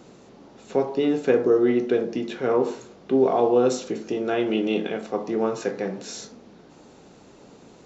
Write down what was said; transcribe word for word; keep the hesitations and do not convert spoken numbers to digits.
fourteen February twenty twelve, two hours fifty nine minutes and forty one Seconds.